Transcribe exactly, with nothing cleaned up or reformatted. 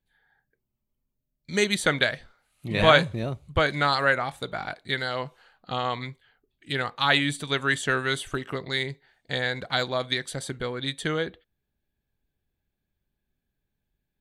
maybe someday, yeah, but yeah. but not right off the bat. You know, um, you know, I use delivery service frequently, and I love the accessibility to it.